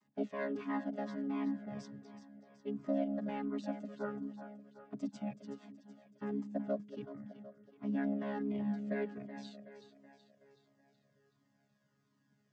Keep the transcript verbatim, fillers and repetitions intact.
They found half a dozen men present, including the members of the firm, a detective, and the bookkeeper, a young man named Fredericks.